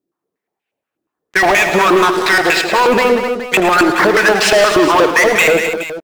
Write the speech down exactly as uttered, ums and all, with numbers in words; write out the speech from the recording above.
Their webs will not serve as clothing, and will cover themselves in what they make.